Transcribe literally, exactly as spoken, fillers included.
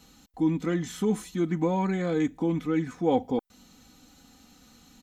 Contra il soffio di Borea e contra il fuoco.